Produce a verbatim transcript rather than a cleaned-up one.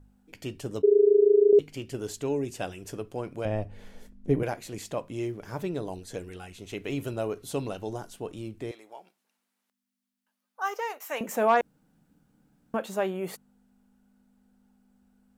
addicted to the addicted to the storytelling to the point where it would actually stop you having a long-term relationship, even though at some level that's what you dearly want? I don't think so. I, as much as I used